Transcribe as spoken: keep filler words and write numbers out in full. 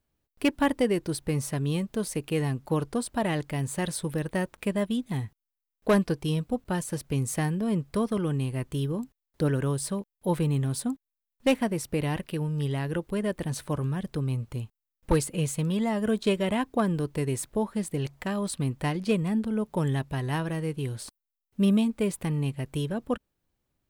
¿Qué parte de tus pensamientos se quedan cortos para alcanzar su verdad que da vida? ¿Cuánto tiempo pasas pensando en todo lo negativo, doloroso o venenoso? Deja de esperar que un milagro pueda transformar tu mente, pues ese milagro llegará cuando te despojes del caos mental llenándolo con la palabra de Dios. Mi mente es tan negativa porque